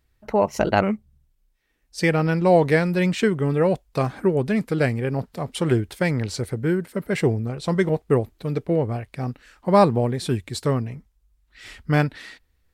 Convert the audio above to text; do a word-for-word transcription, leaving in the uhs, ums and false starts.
påföljden. Sedan en lagändring tjugohundraåtta råder inte längre något absolut fängelseförbud för personer som begått brott under påverkan av allvarlig psykisk störning. Men